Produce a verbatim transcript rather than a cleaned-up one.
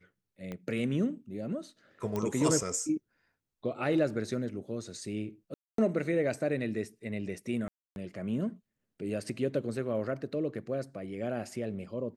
eh, premium, digamos. Como lujosas. Me... Hay las versiones lujosas, sí. Uno prefiere gastar en el, des... en el destino, en el camino. Pero así que yo te aconsejo ahorrarte todo lo que puedas para llegar así al mejor hotel